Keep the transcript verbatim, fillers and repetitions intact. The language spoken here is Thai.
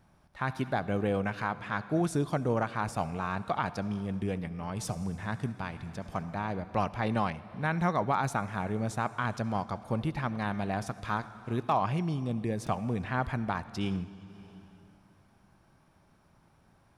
ถ้าคิดแบบเร็วๆนะครับหากกู้ซื้อคอนโดราคาสองล้านก็อาจจะมีเงินเดือนอย่างน้อย สองหมื่นห้าพัน ขึ้นไปถึงจะผ่อนได้แบบปลอดภัยหน่อยนั่นเท่ากับว่าอสังหาริมทรัพย์อาจจะเหมาะกับคนที่ทำงานมาแล้วสักพักหรือต่อให้มีเงินเดือน สองหมื่นห้าพัน บาทจริง